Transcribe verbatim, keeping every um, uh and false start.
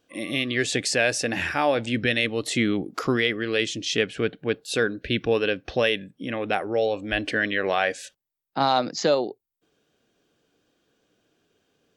in your success, and how have you been able to create relationships with, with certain people that have played, you know, that role of mentor in your life? Um, so